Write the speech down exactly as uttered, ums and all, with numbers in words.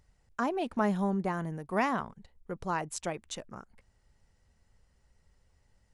"I make my home down in the ground," replied Striped Chipmunk.